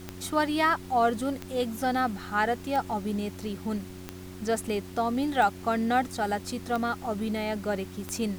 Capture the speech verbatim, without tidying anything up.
ऐश्वर्या अर्जुन एकजना भारतीय अभिनेत्री हुन् जसले तमिल र कन्नड चलचित्रमा अभिनय गरेकी छिन्।